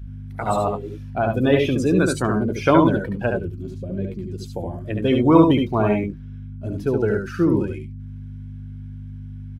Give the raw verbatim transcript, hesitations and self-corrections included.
Uh, uh, the nations in this tournament have shown their competitiveness by making it this far, and they will be playing until they're truly